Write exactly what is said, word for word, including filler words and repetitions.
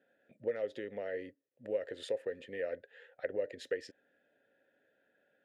when I was doing my work as a software engineer, I'd I'd work in spaces